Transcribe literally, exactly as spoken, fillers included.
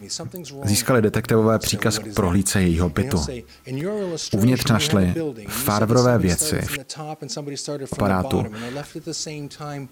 Získali detektivové příkaz k prohlídce jejího bytu. Uvnitř našli Farverové věci v aparátu